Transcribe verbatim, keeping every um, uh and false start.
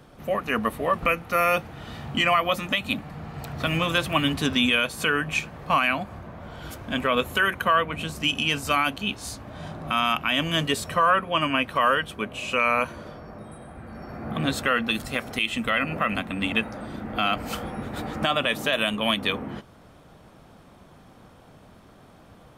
fork there before, but uh, you know, I wasn't thinking. So I'm going to move this one into the uh, Surge pile and draw the third card, which is the Iazagis. Uh, I am going to discard one of my cards, which uh, I'm going to discard the Decapitation card. I'm probably not going to need it. Uh, now that I've said it, I'm going to.